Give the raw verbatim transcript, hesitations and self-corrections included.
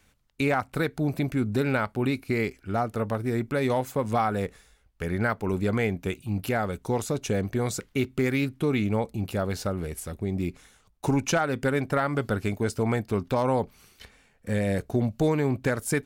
e ha tre punti in più del Napoli, che l'altra partita di playoff vale per il Napoli ovviamente in chiave corsa Champions e per il Torino in chiave salvezza, quindi cruciale per entrambe, perché in questo momento il Toro eh, compone un terzetto